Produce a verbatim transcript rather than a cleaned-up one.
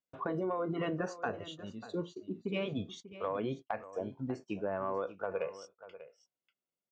Необходимо выделять достаточные ресурсы и периодически проводить оценку достигаемого прогресса.